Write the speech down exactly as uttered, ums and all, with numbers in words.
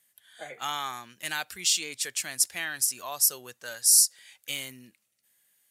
Right. Um, and I appreciate your transparency also with us in